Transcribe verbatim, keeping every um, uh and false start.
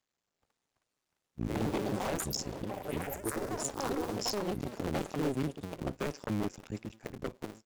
Weltraumüberwachungssysteme bringen Aufgeräumtes an und sorgen für Klimakolonie und Weltraummüllverträglichkeit überprüfen.